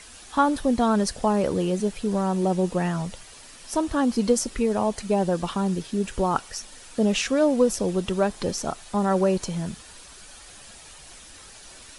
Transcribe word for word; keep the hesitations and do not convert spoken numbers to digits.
Hans went on as quietly as if he were on level ground. Sometimes he disappeared altogether behind the huge blocks, then a shrill whistle would direct us on our way to him.